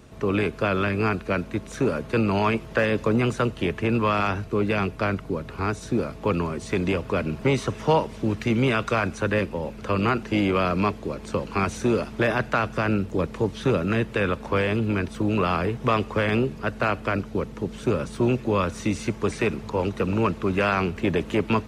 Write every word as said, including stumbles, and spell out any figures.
ตัวเลขการรายงานการติดเชื้อจะน้อยแต่ก็ยังสังเกตเห็นว่าตัวอย่างการกวดหาเชื้อก็น้อยเช่นเดียวกันมีเฉพาะผู้ที่มีอาการแสดงออกเท่านั้นที่ว่ามากวดสอบหาเชื้อและอัตราการกวดพบเชื้อในแต่ละแขวงแม้นสูงหลายบางแขวงอัตราการกวดพบเชื้อสูงกว่า สี่สิบเปอร์เซ็นต์ ของจำนวนตัวอย่างที่ได้เก็บมา